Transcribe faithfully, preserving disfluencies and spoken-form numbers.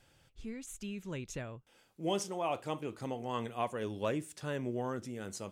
Here's Steve Leto. Once in a while, a company will come along and offer a lifetime warranty on something.